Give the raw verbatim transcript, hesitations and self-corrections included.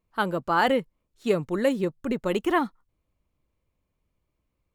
அங்க பாரு என் புள்ள எப்படி படிக்கிறான்.